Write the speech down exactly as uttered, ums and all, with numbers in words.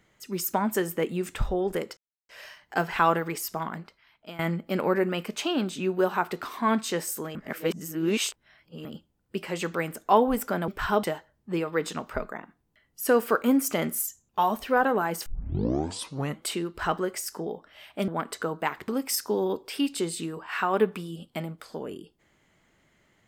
responses that you've told it of how to respond. And in order to make a change, you will have to consciously, because your brain's always going to pub to the original program. So for instance, all throughout our lives, went to public school and want to go back. Public school teaches you how to be an employee.